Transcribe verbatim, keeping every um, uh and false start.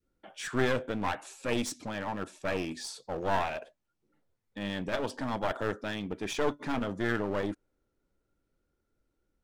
trip and like face plant on her face a lot. And that was kind of like her thing, but the show kind of veered away